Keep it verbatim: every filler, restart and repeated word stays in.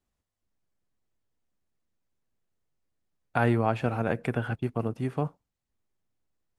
ايوه، عشر حلقات كده خفيفة لطيفة.